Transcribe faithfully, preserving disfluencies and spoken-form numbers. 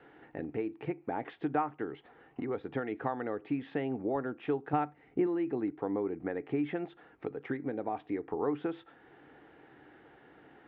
and paid kickbacks to doctors. U S Attorney Carmen Ortiz saying Warner Chilcott illegally promoted medications for the treatment of osteoporosis,